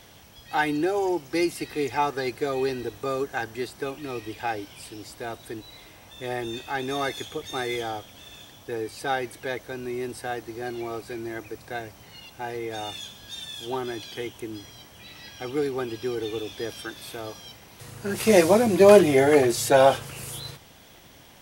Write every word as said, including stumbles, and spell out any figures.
I know basically how they go in the boat. I just don't know the heights and stuff. And and I know I could put my uh, the sides back on the inside, the gunwales in there, but I I uh, want to take and I really wanted to do it a little different. So okay, what I'm doing here is uh,